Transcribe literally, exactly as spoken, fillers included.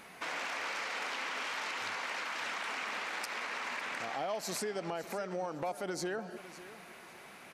I also see that my friend Warren Buffett is here.